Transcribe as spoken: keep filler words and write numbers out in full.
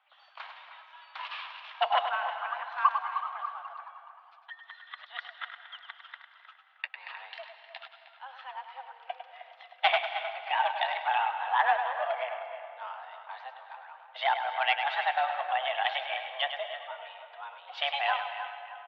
Cabrón, que ha disparado. Claro, ¿tú o qué? No, disparaste tú, cabrón. Ya, pero por el caso ha sacado un compañero, así que yo estoy en mami. Sí, pero...